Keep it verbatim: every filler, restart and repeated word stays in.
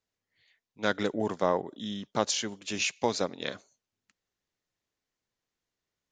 "Nagle urwał i patrzył gdzieś poza mnie."